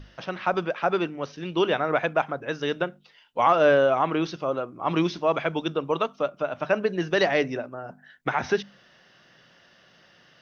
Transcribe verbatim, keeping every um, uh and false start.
عشان حابب حابب الممثلين دول. يعني انا بحب احمد عز جدا، وعمرو يوسف او عمرو يوسف اه بحبه جدا برضك، فكان بالنسبه لي عادي، لا ما ما حسيتش